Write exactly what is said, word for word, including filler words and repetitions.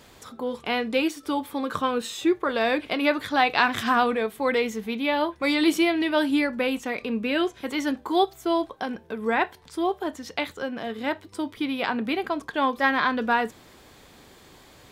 gekocht. En deze top vond ik gewoon super leuk. En die heb ik gelijk aangehouden voor deze video. Maar jullie zien hem nu wel hier beter in beeld. Het is een crop top, een wrap top. Het is echt een wrap topje die je aan de binnenkant knoopt. Daarna aan de buitenkant.